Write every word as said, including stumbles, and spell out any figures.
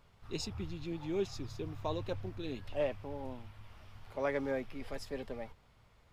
Esse pedidinho de hoje, você me falou que é para um cliente. É, para um colega meu aí que faz feira também.